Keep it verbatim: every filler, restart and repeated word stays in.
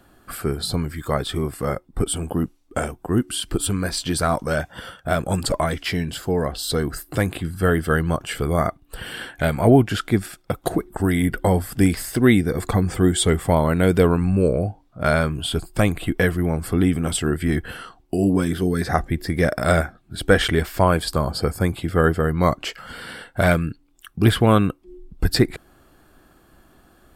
for some of you guys who have uh, put some group uh, groups, put some messages out there um, onto iTunes for us. So thank you very, very much for that. Um, I will just give a quick read of the three that have come through so far. I know there are more, um, so thank you everyone for leaving us a review. Always, always happy to get, uh, especially a five star. So thank you very, very much. Um, this one particularly.